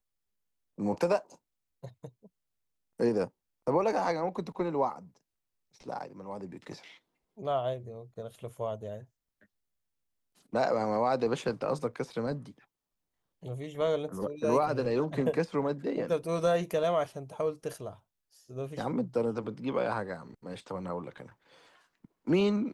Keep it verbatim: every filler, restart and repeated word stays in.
المبتدأ. ايه ده؟ طب اقول لك على حاجه، ممكن تكون الوعد. بس لا عادي، ما الوعد بيتكسر. لا عادي، ممكن اخلف وعد يعني. لا، ما ما وعد يا باشا، انت قصدك كسر مادي. مفيش بقى اللي انت الو- تقول ده اي الوعد لا كلام. يمكن كسره انت ماديا. بتقول ده اي كلام عشان تحاول تخلع، بس ده يا مفيش. عم انت انت بتجيب اي حاجه يا عم. ماشي، طب انا هقول لك انا. مين